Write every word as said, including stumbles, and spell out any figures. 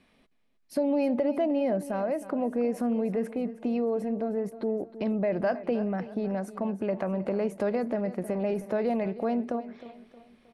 Son muy entretenidos, ¿sabes? Como que son muy descriptivos, entonces tú en verdad te imaginas completamente la historia, te metes en la historia, en el cuento,